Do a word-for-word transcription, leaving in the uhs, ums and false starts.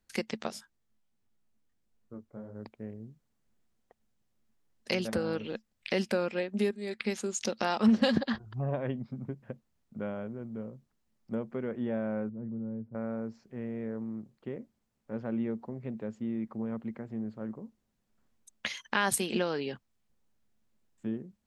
¿Qué te pasa? Total, ok. El todo, Nice. el todo re, Dios mío, qué susto. Ah. Ay, no, no, no. No, pero ¿y has, alguna vez has, em, qué? ¿Has salido con gente así como de aplicaciones o algo? Ah, sí, lo odio. ¿Sí?